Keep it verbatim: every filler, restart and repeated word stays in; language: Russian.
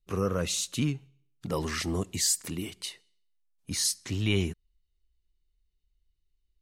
прорасти должно истлеть. Истлеет.